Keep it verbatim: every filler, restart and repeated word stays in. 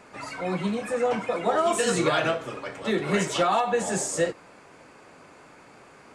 Well, he needs his own. What else is he got? Up the, like, dude, his job is to sit.